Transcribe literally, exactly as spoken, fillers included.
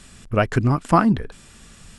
but I could not find it.